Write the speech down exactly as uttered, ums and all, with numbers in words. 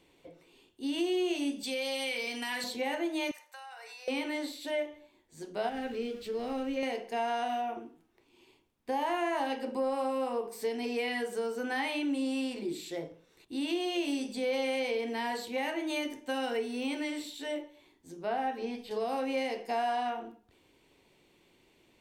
Idzie na świat, niech kto jeszcze zbawi człowieka. Tak Bóg, Syn Jezus najmilszy, idzie na świat, niech kto jeszcze zbawi człowieka.